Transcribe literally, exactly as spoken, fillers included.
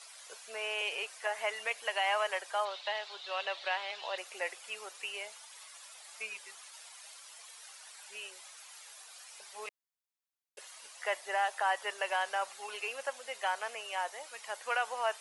उसमें एक हेलमेट लगाया हुआ लड़का होता है, वो जॉन अब्राहम, और एक लड़की होती है। जी जी भूल कजरा काजल लगाना भूल गई, मतलब मुझे गाना नहीं याद है, बट थोड़ा बहुत